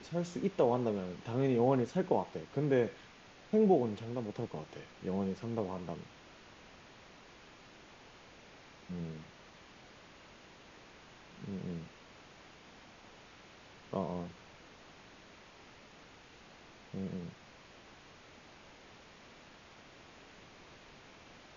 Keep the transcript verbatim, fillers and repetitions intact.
살 수 있다고 한다면 당연히 영원히 살 것 같아. 근데 행복은 장담 못할 것 같아. 영원히 산다고 한다면. 음, 음, 음. 어, 어, 음, 음.